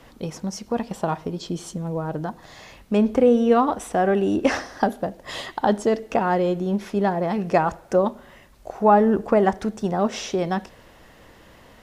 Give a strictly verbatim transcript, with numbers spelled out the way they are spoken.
e sono sicura che sarà felicissima, guarda, mentre io sarò lì aspetta, a cercare di infilare al gatto qual, quella tutina oscena